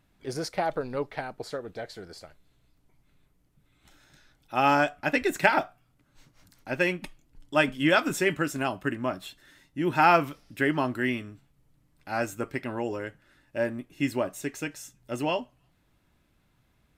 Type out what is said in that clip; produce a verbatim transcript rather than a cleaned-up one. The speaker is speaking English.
Is this cap or no cap? We'll start with Dexter this time. Uh, I think it's cap. I think, like, you have the same personnel, pretty much. You have Draymond Green as the pick and roller, and he's, what, six six as well?